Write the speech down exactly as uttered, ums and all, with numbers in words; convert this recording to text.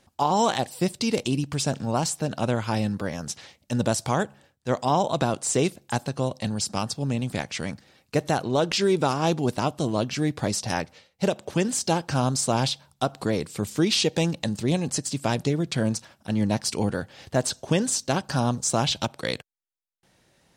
All at fifty to eighty percent less than other high-end brands. And the best part? They're all about safe, ethical, and responsible manufacturing. Get that luxury vibe without the luxury price tag. Hit up quince.com slash upgrade for free shipping and three sixty-five day returns on your next order. That's quince.com slash upgrade.